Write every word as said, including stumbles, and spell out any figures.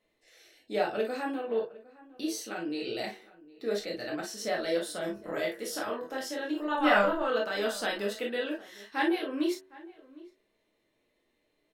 Ja oliko hän ollut Islannille työskentelemässä siellä jossain projektissa ollut, tai siellä niin kuin lava- lavoilla tai jossain työskennellyt. Hän ei ollut mistään